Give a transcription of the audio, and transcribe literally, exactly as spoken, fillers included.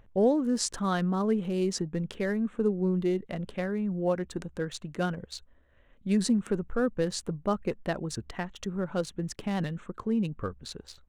All this time Molly Hayes had been caring for the wounded and carrying water to the thirsty gunners, using for the purpose the bucket that was attached to her husband's cannon for cleaning purposes.